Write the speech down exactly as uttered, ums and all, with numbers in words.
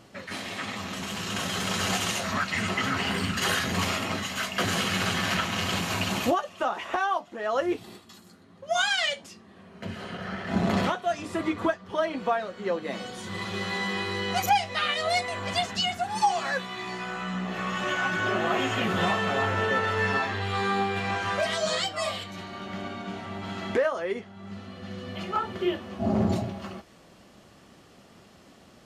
What the hell, Bailey? What? I thought you said you quit playing violent video games. This ain't violent! It's just Gears of War! Why do you keep talking like this? I love it! Billy? I love you.